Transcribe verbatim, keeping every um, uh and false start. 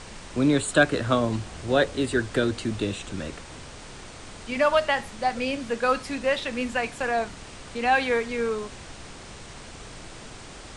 When you're stuck at home, what is your go-to dish to make? Do you know what that that means? The go-to dish? It means like sort of, you know, you're you.